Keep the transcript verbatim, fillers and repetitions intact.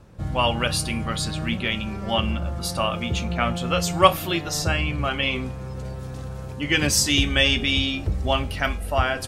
while resting versus regaining one at the start of each encounter. That's roughly the same. I mean, you're going to see maybe one campfire to